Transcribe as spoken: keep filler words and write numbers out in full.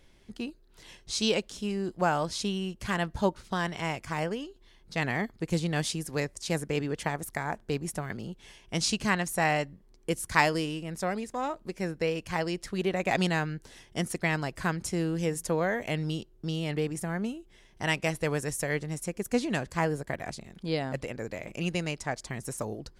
She accused, well, she kind of poked fun at Kylie Jenner because, you know, she's with, she has a baby with Travis Scott, baby Stormi. And she kind of said it's Kylie and Stormi's fault because they, Kylie tweeted, I, I mean, um, Instagram, like, come to his tour and meet me and baby Stormi. And I guess there was a surge in his tickets because, you know, Kylie's a Kardashian. Yeah. At the end of the day, anything they touch turns to sold.